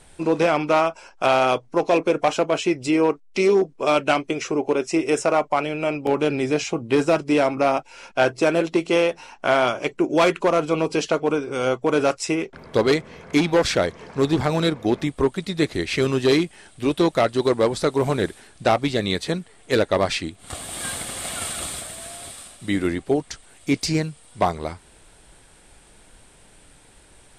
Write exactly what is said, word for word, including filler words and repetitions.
রোধে আমরা প্রকল্পের পাশাপাশি জিও টিউব ডাম্পিং শুরু করেছি। এছাড়া পানি উন্নয়ন বোর্ডের নিজস্ব ড্রেজার দিয়ে আমরা চ্যানেলটিকে একটু ওয়াইড করার জন্য চেষ্টা করে করে যাচ্ছি। তবে এই বর্ষায় নদী ভাঙনের গতি প্রকৃতি দেখে সে অনুযায়ী দ্রুত কার্যকর ব্যবস্থা গ্রহণের দাবি জানিয়েছেন এলাকাবাসী। Bureau report, ATN Bangla.